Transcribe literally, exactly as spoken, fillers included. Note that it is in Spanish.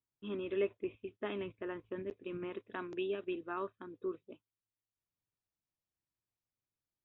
Ingeniero electricista en la instalación del primer tranvía Bilbao-Santurce.